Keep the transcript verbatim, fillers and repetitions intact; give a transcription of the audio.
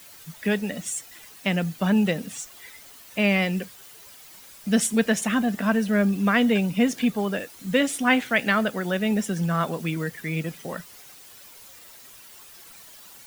goodness and abundance. And this, with the Sabbath, God is reminding his people that this life right now that we're living, this is not what we were created for.